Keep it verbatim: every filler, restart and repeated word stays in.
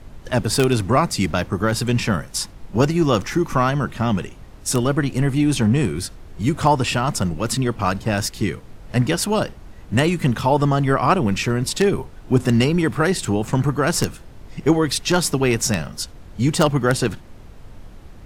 Episode is brought to you by Progressive Insurance. Whether you love true crime or comedy, celebrity interviews or news, you call the shots on what's in your podcast queue. And guess what? Now you can call them on your auto insurance too, with the Name Your Price tool from Progressive. It works just the way it sounds. You tell Progressive,